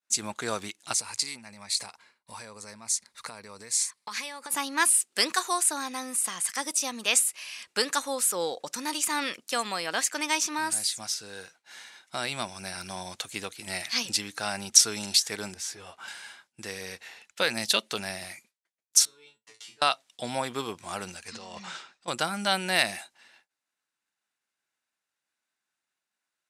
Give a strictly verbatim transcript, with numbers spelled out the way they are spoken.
木曜日朝はちじになりました。おはようございます。深川亮です。おはようございます。文化放送アナウンサー坂口亜美です。文化放送お隣さん、今日もよろしくお願いします。お願いします。あ今もねあの時々ね耳鼻科に通院してるんですよ。でやっぱりねちょっとね通院って気が重い部分もあるんだけど、うん、でもだんだんね